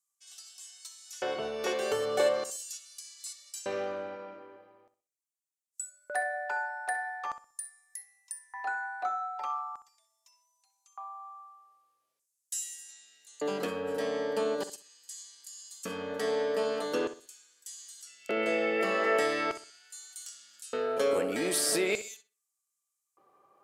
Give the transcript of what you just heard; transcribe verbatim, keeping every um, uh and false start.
When you see